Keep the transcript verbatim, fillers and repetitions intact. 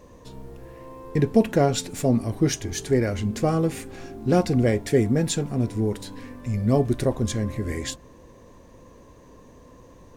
In de podcast van augustus tweeduizend twaalf laten wij twee mensen aan het woord die nauw betrokken zijn geweest.